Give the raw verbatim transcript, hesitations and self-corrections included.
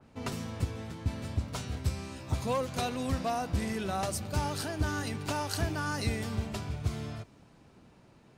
הכל כלול בדיל, אז פקח עיניים, פקח עיניים.